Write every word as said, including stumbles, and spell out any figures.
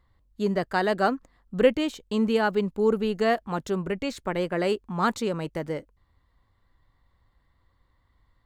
இந்த கலகம் பிரிட்டிஷ் இந்தியாவின் பூர்வீக மற்றும் பிரிட்டிஷ் படைகளை மாற்றியமைத்தது.